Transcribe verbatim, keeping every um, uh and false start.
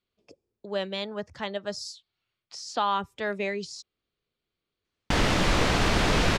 women with kind of a softer, very